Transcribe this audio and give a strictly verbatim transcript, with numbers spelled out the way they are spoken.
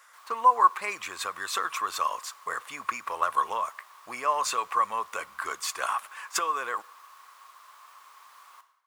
to lower pages of your search results where few people ever look. We also promote the good stuff so that it